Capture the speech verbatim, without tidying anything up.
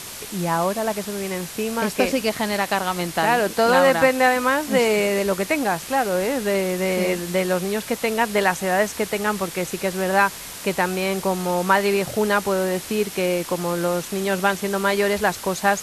Y ahora la que se me viene encima... Esto que, sí que genera carga mental. Claro, todo Laura. Depende además de, de lo que tengas, claro, ¿eh? de, de, sí. de los niños que tengas, de las edades que tengan, porque sí que es verdad que también como madre viejuna puedo decir que como los niños van siendo mayores, las cosas